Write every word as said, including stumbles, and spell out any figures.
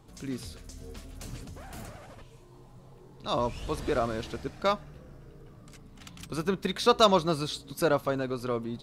Please. No, pozbieramy jeszcze typka. Poza tym trickshota można ze sztucera fajnego zrobić.